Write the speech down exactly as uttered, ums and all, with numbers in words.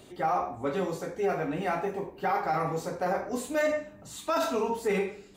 क्या वजह हो सकती है, अगर नहीं आते तो क्या कारण हो सकता है, उसमें स्पष्ट रूप से